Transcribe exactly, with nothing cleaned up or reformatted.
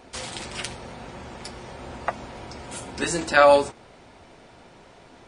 Listen, tells.